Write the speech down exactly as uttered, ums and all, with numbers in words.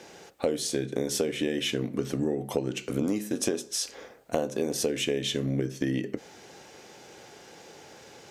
hosted in association with the Royal College of Anaesthetists and in association with the